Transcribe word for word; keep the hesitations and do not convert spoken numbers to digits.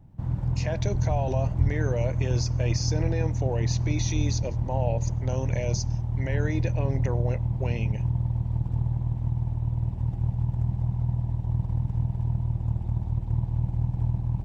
Catocala mira is a synonym for a species of moth known as married underwing.